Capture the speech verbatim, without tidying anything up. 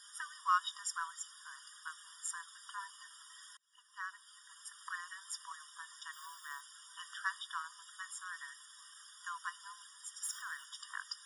So we washed as well as he could, both inside with Carrion, picked out a few bits of bread unspoiled by the general wreck, and trudged on with less ardor, though by no means discouraged yet.